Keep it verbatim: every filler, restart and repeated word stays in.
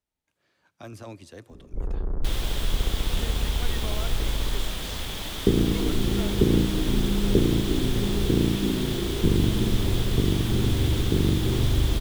안상호 기자의 보도입니다.